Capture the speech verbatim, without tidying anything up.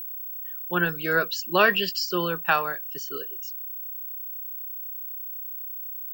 one of Europe's largest solar power facilities.